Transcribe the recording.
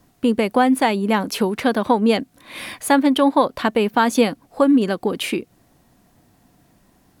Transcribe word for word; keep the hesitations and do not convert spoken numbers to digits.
并被关在一辆囚车的后面。三分钟后，他被发现昏迷了过去。